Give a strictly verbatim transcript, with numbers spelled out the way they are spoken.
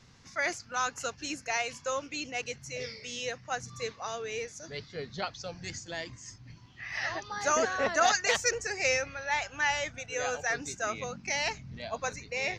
First vlog, so please guys, don't be negative, be positive always. Make sure to drop some dislikes. Oh my don't God. Don't listen to him, like my videos yeah, and stuff, okay? Yeah, opposite, opposite day.